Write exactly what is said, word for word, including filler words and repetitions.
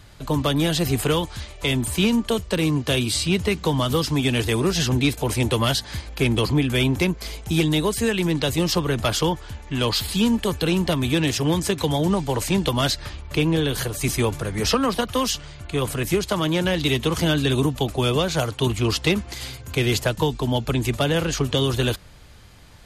La compañía se cifró en ciento treinta y siete coma dos millones de euros, es un diez por ciento más que en dos mil veinte, y el negocio de alimentación sobrepasó los ciento treinta millones, un once coma uno por ciento más que en el ejercicio previo. Son los datos que ofreció esta mañana el director general del Grupo Cuevas, Artur Juste, que destacó como principales resultados del ejercicio